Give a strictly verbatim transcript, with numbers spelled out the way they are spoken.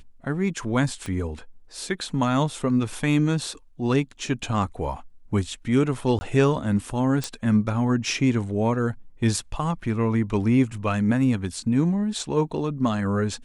I reach Westfield, six miles from the famous Lake Chautauqua, which beautiful hill and forest-embowered sheet of water is popularly believed by many of its numerous local admirers